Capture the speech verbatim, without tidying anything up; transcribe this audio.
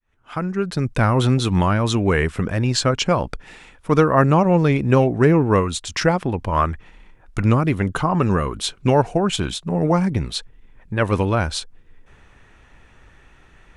hundreds and thousands of miles away from any such help, for there are not only no railroads to travel upon, but not even common roads, nor horses, nor wagons. Nevertheless,